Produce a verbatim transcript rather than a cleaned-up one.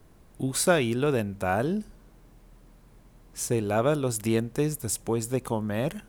Usa hilo dental. Se lava los dientes después de comer.